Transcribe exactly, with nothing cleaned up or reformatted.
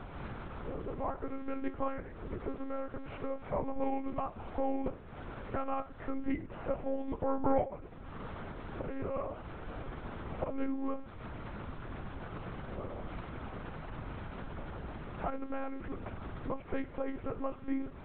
The market has been declining because Americans still sell the load is not sold, cannot compete at home or abroad. A, uh, a new uh, uh, kind of management must take place that must be